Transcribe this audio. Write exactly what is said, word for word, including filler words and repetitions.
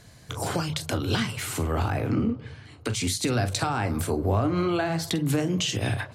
Quite the life, Ryan. But you still have time for one last adventure.